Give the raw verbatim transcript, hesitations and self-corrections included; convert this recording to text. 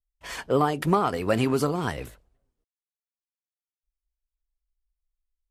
Like Marley when he was alive.